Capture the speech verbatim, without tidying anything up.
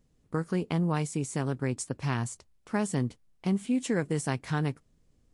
Berkeley N Y C celebrates the past, present, and future of this iconic